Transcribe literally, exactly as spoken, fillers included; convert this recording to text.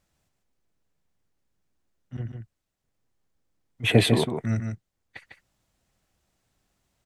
مهم. مش هيسوق. مهم.